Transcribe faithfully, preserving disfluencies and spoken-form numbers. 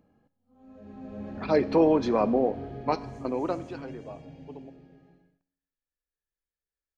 はい、当時はもう、ま、あの裏道入れば子供